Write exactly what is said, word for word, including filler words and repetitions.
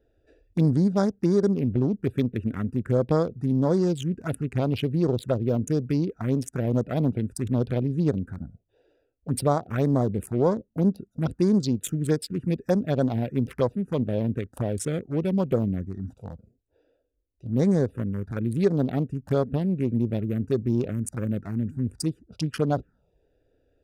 inwieweit deren im Blut befindlichen Antikörper die neue südafrikanische Virusvariante B eins dreihunderteinundfünfzig neutralisieren können. Und zwar einmal bevor und nachdem sie zusätzlich mit mRNA-Impfstoffen von BioNTech, Pfizer oder Moderna geimpft wurden. Die Menge von neutralisierenden Antikörpern gegen die Variante B eins dreihunderteinundfünfzig stieg schon nach